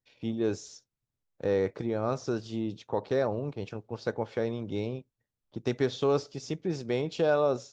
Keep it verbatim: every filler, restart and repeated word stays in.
filhas, é, crianças de, de qualquer um, que a gente não consegue confiar em ninguém, que tem pessoas que simplesmente elas